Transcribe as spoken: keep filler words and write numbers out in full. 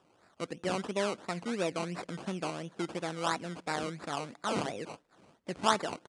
with the jauntable, funky rhythms and timbrels featured on Lightning's Bone song Always. The project